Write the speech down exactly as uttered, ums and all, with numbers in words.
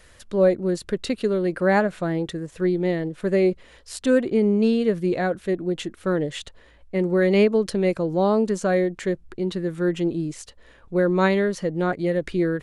exploit was particularly gratifying to the three men, for they stood in need of the outfit which it furnished, and were enabled to make a long-desired trip into the Virgin East, where miners had not yet appeared,